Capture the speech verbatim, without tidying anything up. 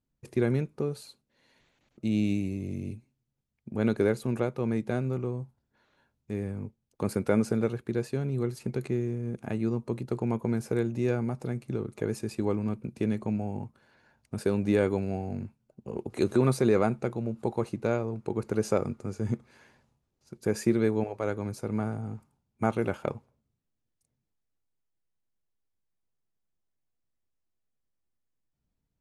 estiramientos y, bueno, quedarse un rato meditándolo, eh, concentrándose en la respiración, igual siento que ayuda un poquito como a comenzar el día más tranquilo, porque a veces igual uno tiene como, no sé, un día como, o que, que uno se levanta como un poco agitado, un poco estresado, entonces se se sirve como para comenzar más, más relajado.